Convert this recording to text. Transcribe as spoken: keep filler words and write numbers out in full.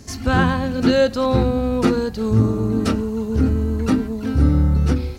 J'espère de ton retour.